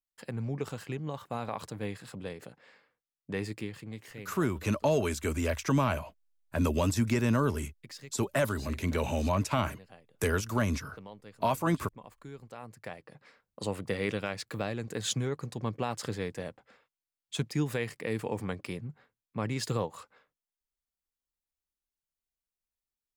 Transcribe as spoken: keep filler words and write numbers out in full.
en de moedige glimlach waren achterwege gebleven. Deze keer ging ik geen... The crew can always go the extra mile. And the ones who get in early, so everyone can go home on time. There's Grainger, offering... Pro- me afkeurend aan te kijken, alsof ik de hele reis kwijlend en snurkend op mijn plaats gezeten heb. Subtiel veeg ik even over mijn kin, maar die is droog.